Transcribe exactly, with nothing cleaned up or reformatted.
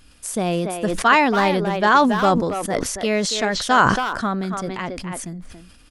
Say it's the firelight or the valve bubbles that scares sharks off, commented Atkinson.